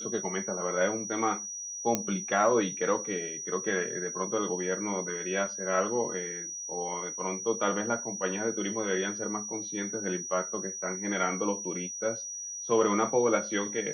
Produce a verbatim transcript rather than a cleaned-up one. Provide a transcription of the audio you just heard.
eso que comentas, la verdad es un tema complicado y creo que, creo que de pronto el gobierno debería hacer algo eh, o de pronto tal vez las compañías de turismo deberían ser más conscientes del impacto que están generando los turistas sobre una población que